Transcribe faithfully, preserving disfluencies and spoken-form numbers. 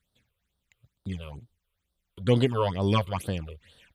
You know, don't get me wrong, I love my family.